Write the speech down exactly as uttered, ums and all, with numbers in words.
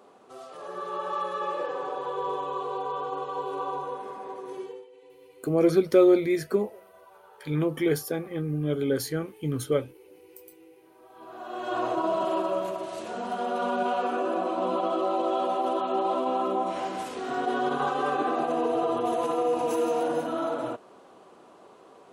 Como resultado del disco, el núcleo está en una relación inusual.